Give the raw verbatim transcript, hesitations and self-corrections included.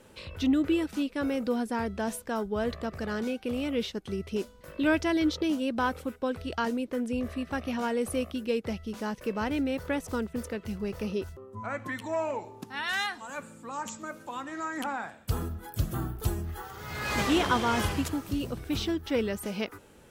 जनूबी अफ्रीका में दो हज़ार दस का वर्ल्ड कप कराने के लिए रिश्वत ली थी। लोरेटा लिंच ने ये बात फुटबॉल की आलमी तंजीम फीफा के हवाले से की गई तहकीकात के बारे में प्रेस कॉन्फ्रेंस करते हुए कही। अरे फ्लाश में पानी नहीं है। ये आवाज पीकू की ऑफिशियल ट्रेलर से है।